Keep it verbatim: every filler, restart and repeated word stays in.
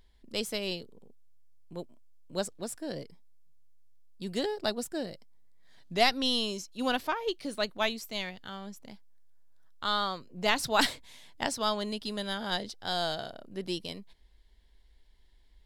they say, well, what's what's good? You good? Like, what's good? That means you want to fight? Because, like, why you staring? I don't understand. Um, that's why, that's why when Nicki Minaj, uh, the Deacon,